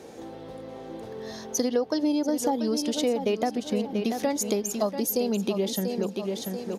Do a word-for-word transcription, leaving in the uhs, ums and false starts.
So the local variables are used to share data between different steps of the same integration flow.